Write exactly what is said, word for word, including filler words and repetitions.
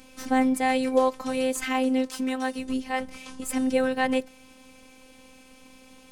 만자이 워커의 사인을 규명하기 위한 이 삼 개월간의